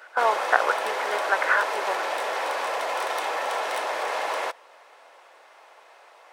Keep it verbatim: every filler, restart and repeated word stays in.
Oh, that would be to live like a happy woman.